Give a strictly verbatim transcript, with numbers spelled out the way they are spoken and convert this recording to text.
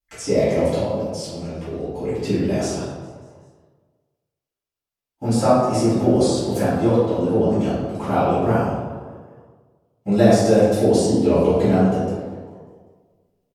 aktieägaravtalet som höll på att korrekturläsa. Hon satt i sitt bås på femtioåttonde våningen på Crowley Brown. Hon läste två sidor av dokumentet.